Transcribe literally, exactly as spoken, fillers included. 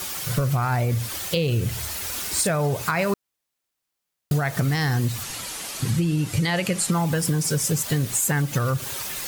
provide aid. So I always recommend the Connecticut Small Business Assistance Center